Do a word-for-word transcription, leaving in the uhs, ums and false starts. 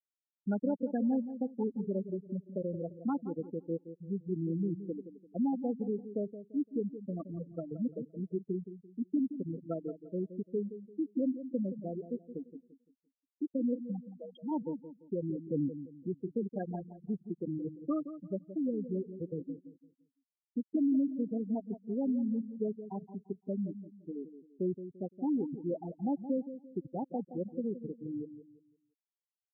Смотря по тому, с какой из различных сторон рассматривать эту единую мысль, она оказывается и тем, что мы назвали метафизикой, и тем, что мы назвали эстетикой, и тем, что мы назвали эстетикой. И, конечно, должна быть тем и тем, если только она действительно то, за что я ее выдаю. И тем не менее должна постоянно мыслить архитектоническую, то есть такую, где одна часть всегда поддерживает другую.